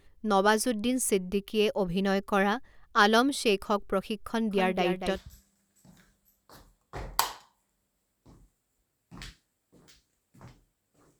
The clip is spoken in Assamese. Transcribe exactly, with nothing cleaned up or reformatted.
নৱাজুদ্দিন ছিদ্দিকীয়ে অভিনয় কৰা আলম শ্বেইখক প্ৰশিক্ষণ দিয়াৰ দায়িত্বত